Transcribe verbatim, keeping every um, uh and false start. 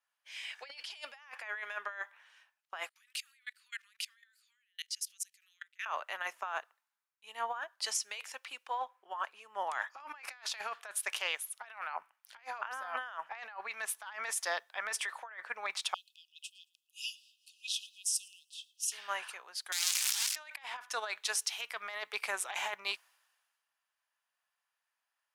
When you came back, I remember, like, when can we record? When can we record? And it just wasn't going to work out. And I thought, you know what? Just make the people want you more. Oh my gosh, I hope that's the case. I don't know. I hope I so. I don't know. I know. We missed. I missed it. I missed recording. I couldn't wait to talk about it. It so much. Seemed like it was great. I feel like I have to like just take a minute because I had Nico